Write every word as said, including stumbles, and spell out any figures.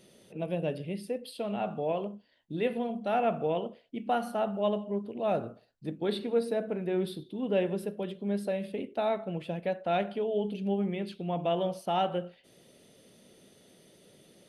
na verdade, recepcionar a bola, levantar a bola e passar a bola para o outro lado. Depois que você aprendeu isso tudo, aí você pode começar a enfeitar, como o Shark Attack ou outros movimentos, como a balançada.